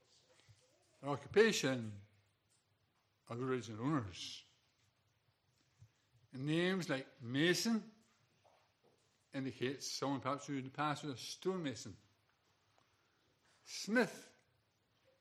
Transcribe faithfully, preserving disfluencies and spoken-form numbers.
Their occupation are the original owners. And names like mason indicates someone perhaps who in the past was a stonemason. Smith